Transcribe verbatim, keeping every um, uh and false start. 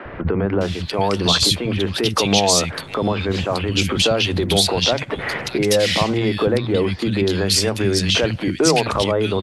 le domaine de la gestion et du marketing, je sais comment euh, comment je vais me charger de tout ça, j'ai des bons contacts. Et euh, parmi mes collègues, il y a aussi des ingénieurs biomédicaux qui, eux, ont travaillé dans